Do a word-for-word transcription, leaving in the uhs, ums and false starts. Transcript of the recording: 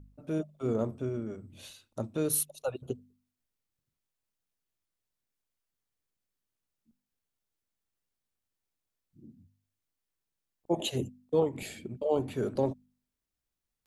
Un peu, un peu, un peu soft avec tes- Ok, donc, donc, donc,